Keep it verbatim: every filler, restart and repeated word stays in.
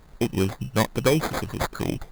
It was not the basis of his creed.